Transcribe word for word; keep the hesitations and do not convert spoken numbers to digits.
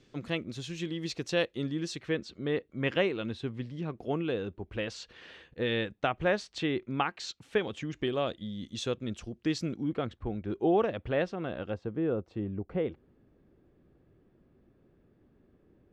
omkring den, så synes jeg lige, vi skal tage en lille sekvens med, med reglerne, så vi lige har grundlaget på plads. Øh, der er plads til maks femogtyve spillere i, i sådan en trup. Det er sådan udgangspunktet. otte af pladserne er reserveret til lokal